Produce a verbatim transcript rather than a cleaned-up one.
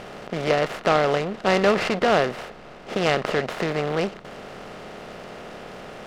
"Yes, darling, I know she does," he answered soothingly.